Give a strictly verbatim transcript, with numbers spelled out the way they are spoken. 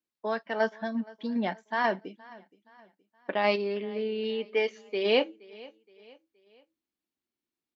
ou aquelas rampinhas, sabe, pra ele descer